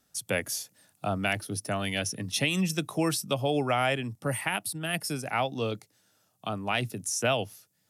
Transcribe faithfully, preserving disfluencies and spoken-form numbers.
specs uh, Max was telling us and changed the course of the whole ride and perhaps Max's outlook on life itself.